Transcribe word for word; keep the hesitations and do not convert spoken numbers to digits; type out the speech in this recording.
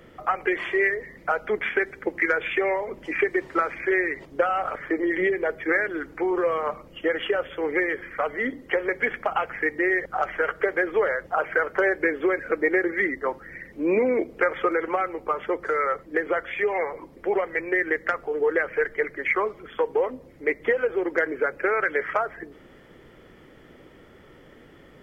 Empêcher à toute cette population qui s'est déplacée dans ces milieux naturels pour euh, chercher à sauver sa vie, qu'elle ne puisse pas accéder à certains besoins, à certains besoins de leur vie. Donc, nous, personnellement, nous pensons que les actions pour amener l'État congolais à faire quelque chose sont bonnes, mais que les organisateurs les fassent